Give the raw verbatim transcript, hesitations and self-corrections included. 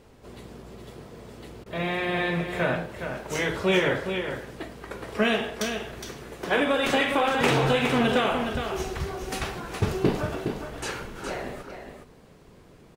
And cut. cut. We're clear. Clear. Print. Print. Everybody take five. We'll take it from the top. From the top.